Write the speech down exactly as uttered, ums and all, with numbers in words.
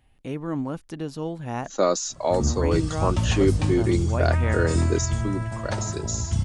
Abram lifted his old hat, thus also a contributing factor in this food crisis.